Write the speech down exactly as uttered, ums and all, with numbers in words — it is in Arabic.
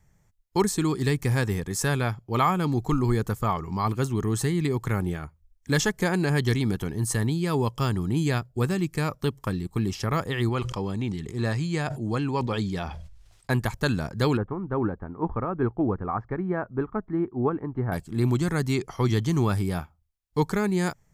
أرسل إليك هذه الرسالة والعالم كله يتفاعل مع الغزو الروسي لأوكرانيا. لا شك أنها جريمة إنسانية وقانونية، وذلك طبقا لكل الشرائع والقوانين الإلهية والوضعية. أن تحتل دولة دولة أخرى بالقوة العسكرية بالقتل والانتهاك لمجرد حجج واهية. أوكرانيا